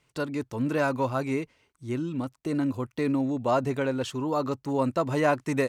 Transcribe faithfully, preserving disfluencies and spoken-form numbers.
ಡಾಕ್ಟರ್ಗೆ ತೊಂದ್ರೆ ಆಗೋ ಹಾಗೆ ಎಲ್ಲ್ ಮತ್ತೆ ನಂಗ್ ಹೊಟ್ಟೆನೋವು, ಬಾಧೆಗಳೆಲ್ಲ ಶುರುವಾಗತ್ವೋ ಅಂತ ಭಯ ಆಗ್ತಿದೆ.